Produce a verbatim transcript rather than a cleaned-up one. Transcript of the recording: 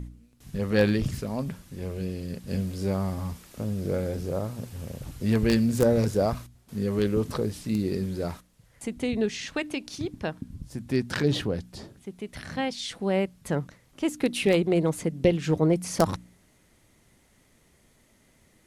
Il y avait Alexandre, il y avait Emza, pas Emza Lazare, euh, il y avait Emza Lazare, il y avait l'autre aussi, Emza. C'était une chouette équipe. C'était très chouette. C'était très chouette. Qu'est-ce que tu as aimé dans cette belle journée de sortie ?